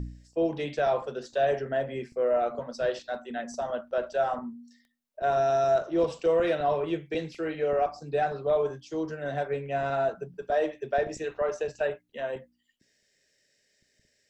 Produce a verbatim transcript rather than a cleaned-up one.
full detail for the stage or maybe for a conversation at the Innate Summit. But um, uh, your story, and oh, you've been through your ups and downs as well with the children and having uh, the, the baby, the babysitter process take, you know,